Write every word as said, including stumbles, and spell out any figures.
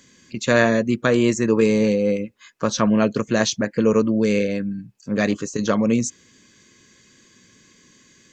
Che c'è dei paesi dove facciamo un altro flashback, loro due, mh, magari festeggiamo noi insieme.